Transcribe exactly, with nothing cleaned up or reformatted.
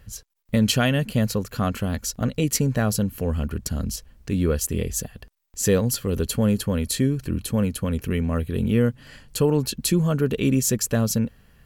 and China canceled contracts on eighteen thousand four hundred tons, the U S D A said. Sales for the twenty twenty-two through twenty twenty-three marketing year totaled two hundred eighty-six thousand